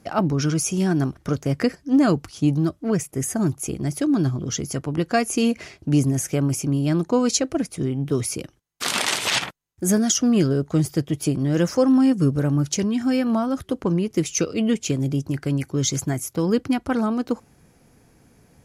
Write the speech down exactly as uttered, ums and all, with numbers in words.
або ж росіянам, проти яких необхідно ввести санкції. На цьому, наголошується в публікації, бізнес-схеми сім'ї Януковича працюють досі. За нашумілою конституційною реформою, виборами в Чернігові, мало хто помітив, що, йдучи на літні канікули шістнадцятого липня, парламент